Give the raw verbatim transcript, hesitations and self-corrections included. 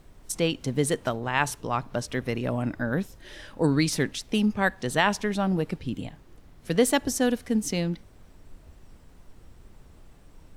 state to visit the last blockbuster video on Earth, or research theme park disasters on Wikipedia. For this episode of Consumed,